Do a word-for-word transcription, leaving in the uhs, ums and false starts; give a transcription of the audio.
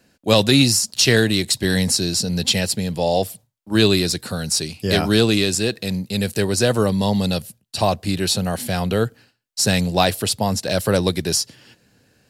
Well, these charity experiences and the chance to be involved really is a currency. Yeah. It really is it. And and if there was ever a moment of Todd Peterson, our founder, saying life responds to effort, I look at this